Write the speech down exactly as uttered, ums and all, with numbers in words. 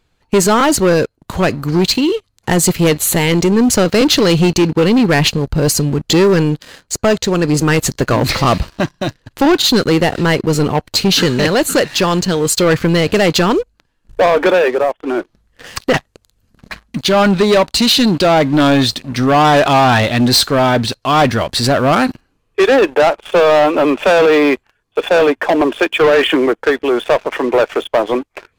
His eyes were quite gritty, as if he had sand in them, so eventually he did what any rational person would do and spoke to one of his mates at the golf club. Fortunately, that mate was an optician. Now, let's let John tell the story from there. G'day, John. Oh, g'day. Good afternoon. Now, John, the optician diagnosed dry eye and describes eye drops. Is that right? He did. That's uh, and fairly, it's a fairly common situation with people who suffer from blepharospasm.